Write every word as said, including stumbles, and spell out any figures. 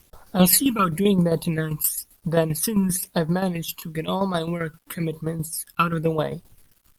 I'll see about doing that tonight, then, since I've managed to get all my work commitments out of the way.